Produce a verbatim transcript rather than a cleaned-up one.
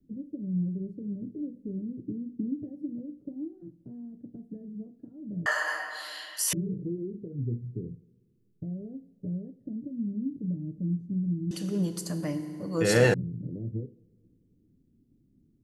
Deixa eu ver, mas eu gostei muito do filme e me impressionei com a, a capacidade vocal dela. Sim, foi aí que ela me conquistou. Ela, ela canta muito bem, ela tem um timbre muito bonito também. Eu gostei. É.